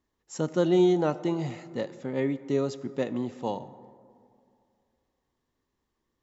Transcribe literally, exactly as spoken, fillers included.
Certainly nothing that fairy tales prepared me for.